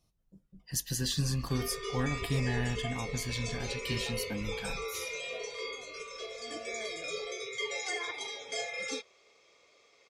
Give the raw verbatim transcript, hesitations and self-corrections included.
His positions include support of gay marriage and opposition to education spending cuts.